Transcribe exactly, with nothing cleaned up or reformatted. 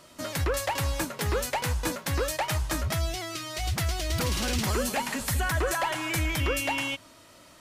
तोहर मंडक सजाई